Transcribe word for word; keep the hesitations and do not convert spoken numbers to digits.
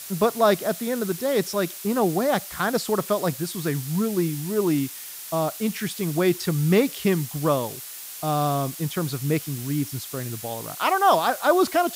But like at the end of the day, it's like, in a way, I kind of sort of felt like this was a really, really uh, interesting way to make him grow um, in terms of making reads and spreading the ball around. I don't know. I, I was kind of